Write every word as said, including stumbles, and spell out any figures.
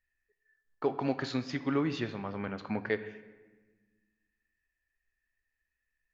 Co- Como que es un círculo vicioso más o menos, como que